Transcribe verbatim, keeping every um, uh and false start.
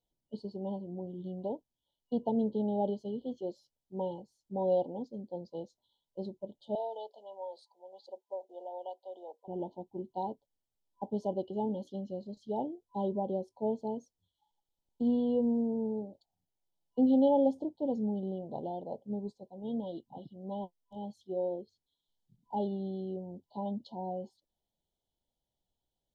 Eso se me hace muy lindo. Y también tiene varios edificios más modernos, entonces es súper chévere. Tenemos como nuestro propio laboratorio para la facultad. A pesar de que sea una ciencia social, hay varias cosas. Y mm, en general la estructura es muy linda, la verdad. Me gusta también, hay, hay gimnasios, hay mm, canchas.